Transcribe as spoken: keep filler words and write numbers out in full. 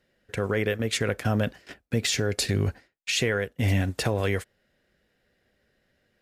to rate it, make sure to comment, make sure to share it, and tell all your